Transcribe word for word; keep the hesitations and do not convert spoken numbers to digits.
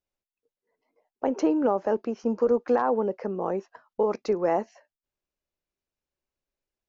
Mae'n teimlo fel bydd hi'n bwrw glaw yn y cymoedd o'r diwedd.